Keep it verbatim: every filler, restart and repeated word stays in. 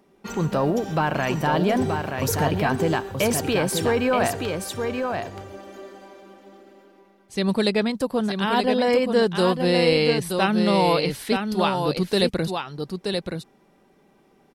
punto u barra Italian barra o scaricate la S B S Radio app. S B S Radio app. Siamo in collegamento con Siamo Adelaide, con dove, Adelaide stanno dove effettuando stanno tutte effettuando le persone.